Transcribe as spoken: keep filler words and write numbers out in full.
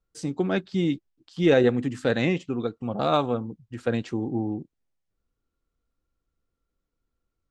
assim, como é que, que aí é muito diferente do lugar que tu morava? Diferente o, o...